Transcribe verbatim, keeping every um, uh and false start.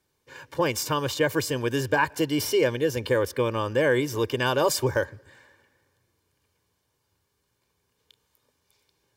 Points Thomas Jefferson with his back to D C. I mean, he doesn't care what's going on there. He's looking out elsewhere.